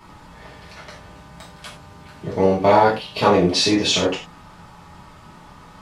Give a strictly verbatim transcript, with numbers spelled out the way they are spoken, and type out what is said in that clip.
You're going back, you can't even see the search.